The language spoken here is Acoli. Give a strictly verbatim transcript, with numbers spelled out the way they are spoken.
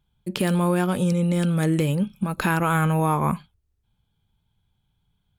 keken ma weko in inen maleng ma kato an woko.